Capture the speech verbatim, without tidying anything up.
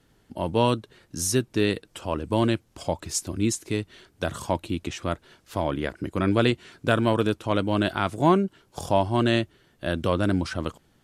آباد ضد طالبان پاکستانی است که در خاکی کشور فعالیت میکنند، ولی در مورد طالبان افغان خواهان دادن مشوق